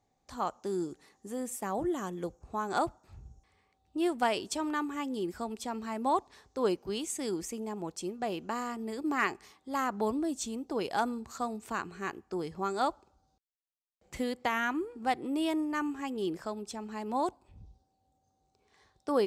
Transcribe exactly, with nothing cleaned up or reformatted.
Thọ Tử, dư sáu là Lục Hoang Ốc. Như vậy, trong năm hai nghìn không trăm hai mươi mốt, tuổi Quý Sửu sinh năm một nghìn chín trăm bảy mươi ba, nữ mạng là bốn mươi chín tuổi âm, không phạm hạn tuổi Hoang Ốc. Thứ tám, vận niên năm hai nghìn không trăm hai mươi mốt. Tuổi